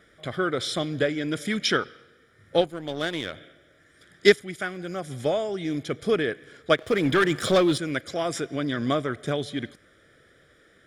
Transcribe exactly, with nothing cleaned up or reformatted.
to hurt us someday in the future, over millennia. If we found enough volume to put it, like putting dirty clothes in the closet when your mother tells you to